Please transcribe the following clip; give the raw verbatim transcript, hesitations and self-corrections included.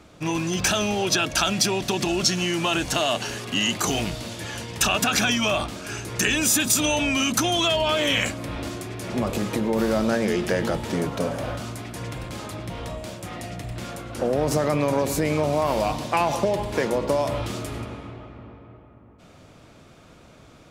の二冠王者誕生と同時に生まれた遺恨。戦いは伝説の向こう側へ。まあ結局俺が何が言いたいかっていうと、大阪のロスインゴファンはアホってこと。